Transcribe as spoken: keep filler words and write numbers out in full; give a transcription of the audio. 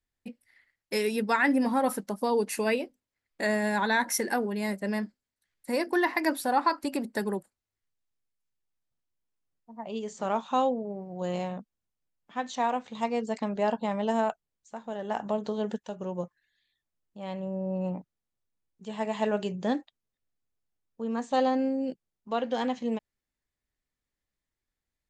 آه، يبقى عندي مهارة في التفاوض شوية، آه، على عكس الأول يعني. تمام. فهي كل حاجة بصراحة بتيجي بالتجربة. ده حقيقي الصراحة، ومحدش يعرف الحاجة إذا كان بيعرف يعملها صح ولا لأ برضو غير بالتجربة يعني. دي حاجة حلوة جدا. ومثلا برضو أنا في